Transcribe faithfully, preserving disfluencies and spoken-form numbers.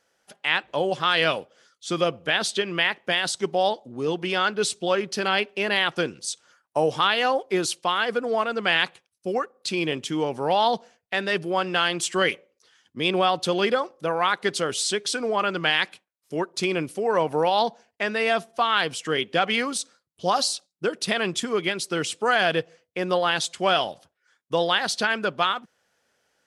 at Ohio. So the best in M A C basketball will be on display tonight in Athens. Ohio is five and one in the M A C, fourteen and two overall, and they've won nine straight. Meanwhile, Toledo, the Rockets are six and one in the M A C, fourteen and four overall, and they have five straight W's. Plus, they're ten and two against their spread in the last twelve. The last time the Bob